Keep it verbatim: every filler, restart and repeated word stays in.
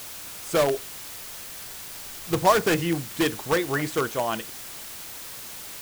So, the part that he did great research on